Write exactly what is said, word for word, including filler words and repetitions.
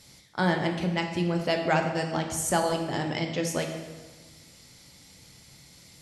um, and connecting with them rather than like selling them and just like